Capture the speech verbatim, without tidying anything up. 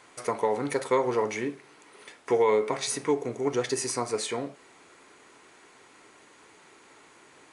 C'est encore vingt-quatre heures aujourd'hui pour euh, participer au concours du H T C Sensation.